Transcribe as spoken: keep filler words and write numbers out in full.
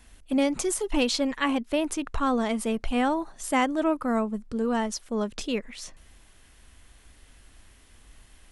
In anticipation, I had fancied Paula as a pale, sad little girl with blue eyes full of tears.